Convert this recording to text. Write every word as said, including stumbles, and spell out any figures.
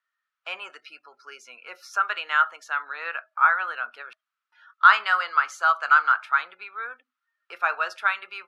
any of the people-pleasing. If somebody now thinks I'm rude, I really don't give a shit. I know in myself that I'm not trying to be rude. If I was trying to be